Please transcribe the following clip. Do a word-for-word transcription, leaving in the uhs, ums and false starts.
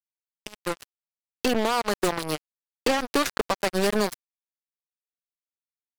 И мамы дома нет, и Антошка пока не вернулся.